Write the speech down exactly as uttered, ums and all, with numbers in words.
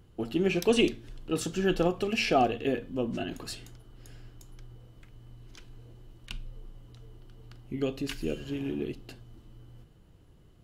Ulti invece così, l'ho semplicemente fatto flashare e va bene così. You got this here really late.